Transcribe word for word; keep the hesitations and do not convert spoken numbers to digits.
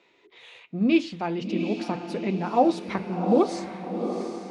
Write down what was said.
Nicht, weil ich den Rucksack zu Ende auspacken muss.